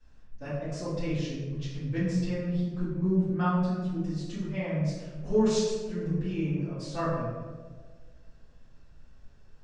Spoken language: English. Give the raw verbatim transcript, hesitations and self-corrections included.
That exaltation, which convinced him he could move mountains with his two hands, coursed through the being of Sarka.